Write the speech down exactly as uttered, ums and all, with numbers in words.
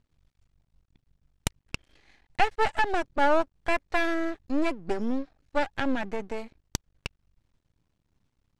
Eƒe amakpawo katã nye gbemu ƒe amadede.